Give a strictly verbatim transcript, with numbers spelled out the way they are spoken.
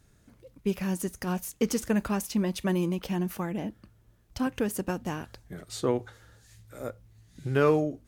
because it's got, it's just going to cost too much money and they can't afford it. Talk to us about that. Yeah. So uh, no